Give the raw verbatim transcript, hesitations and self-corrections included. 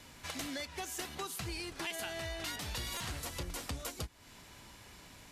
Нека се постигне